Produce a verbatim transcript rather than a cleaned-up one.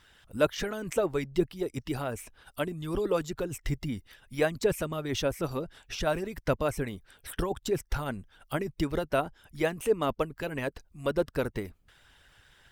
लक्षणांचा वैद्यकीय इतिहास आणि न्यूरोलॉजिकल स्थिती यांच्या समावेशासह शारीरिक तपासणी स्ट्रोकचे स्थान आणि तीव्रता यांचे मापन करण्यात मदत करते.